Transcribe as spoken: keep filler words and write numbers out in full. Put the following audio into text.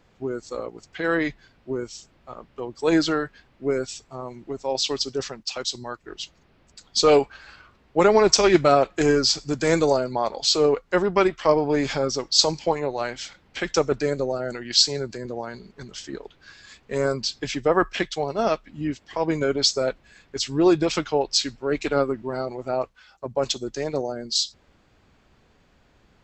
with uh, with Perry, with uh, Bill Glazer, with um, with all sorts of different types of marketers. So what I want to tell you about is the dandelion model. So everybody probably has at some point in your life picked up a dandelion, or you've seen a dandelion in the field. And if you've ever picked one up, you've probably noticed that it's really difficult to break it out of the ground without a bunch of the dandelions